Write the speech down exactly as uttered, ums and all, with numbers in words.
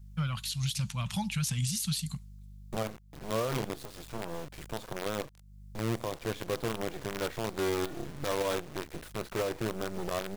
alors qu'ils sont juste là pour apprendre, tu vois, ça existe aussi, quoi. Ouais, ouais, non, mais ça c'est sûr, hein. Puis je pense qu'en vrai, nous, enfin, tu vois, je sais pas toi, moi j'ai quand même la chance de, d'avoir effectué toute ma scolarité, même dans la,